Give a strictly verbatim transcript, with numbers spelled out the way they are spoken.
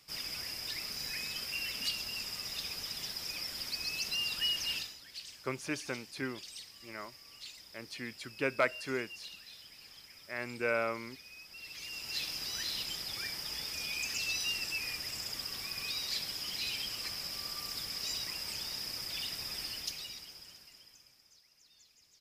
consistent too, you know, and to, to get back to it. And um,